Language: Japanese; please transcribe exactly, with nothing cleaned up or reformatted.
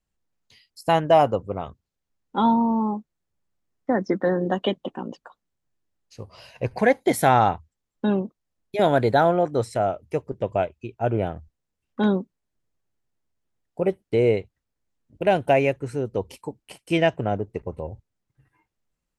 スタンダードプラン。ああ、じゃあ自分だけって感じか。そう。え、これってさ、うん、今までダウンロードした曲とかいあるやん。うん。これって、プラン解約すると聞こ、聞けなくなるってこと？